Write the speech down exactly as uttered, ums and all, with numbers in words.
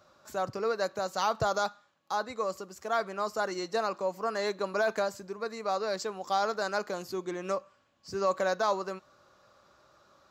saarto la wadaagta asxaabtaada adigoo subscribe inoo saariyo channelka oo furan ee gambalaalka si durbadii baad u heshay muuqaaladan halkan soo gelino sidoo kale daawada